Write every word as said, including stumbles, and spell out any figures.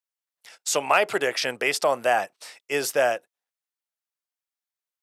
So my prediction based on that is that